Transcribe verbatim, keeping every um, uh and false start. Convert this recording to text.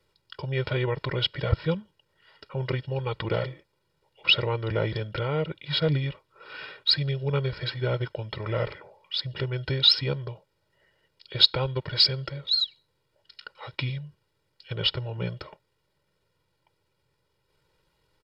Comienza a llevar tu respiración a un ritmo natural, observando el aire entrar y salir sin ninguna necesidad de controlarlo, simplemente siendo, estando presentes aquí, en este momento.